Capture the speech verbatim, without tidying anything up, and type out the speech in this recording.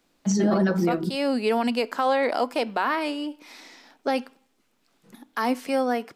Like, well, fuck you. You don't want to get color? Okay, bye. Like, I feel like